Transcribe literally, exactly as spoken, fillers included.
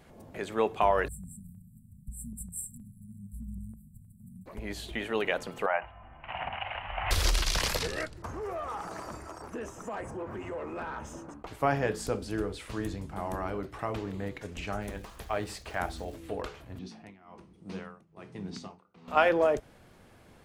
His real power is he's he's really got some threat. This fight will be your last. If I had Sub-Zero's freezing power, I would probably make a giant ice castle fort and just hang out there like in the summer. I like